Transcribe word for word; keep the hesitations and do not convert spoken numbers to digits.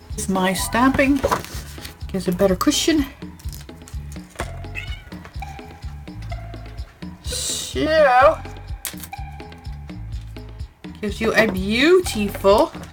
My stamping gives a better cushion. So gives you a beautiful